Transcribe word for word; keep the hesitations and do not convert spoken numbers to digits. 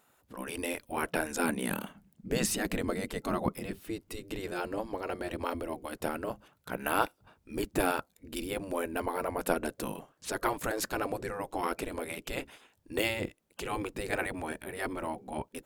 bũrũri-inĩ wa Tanzania. Base ya kĩrĩma gĩkĩ ĩkoragwo ĩrĩ fiti ngiri ithano magana merĩ ma mĩrongo ĩtano kana mita ngiri ĩmwe na magana matandatũ. Circumference kana mũthiũrũrũko wa kĩrĩma gĩkĩ nĩ kilomita igana rĩmwe rĩa mĩrongo